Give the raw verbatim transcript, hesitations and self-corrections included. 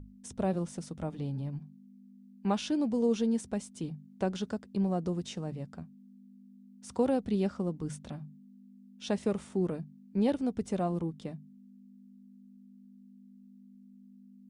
справился с управлением. Машину было уже не спасти, так же, как и молодого человека. Скорая приехала быстро. Шофер фуры нервно потирал руки.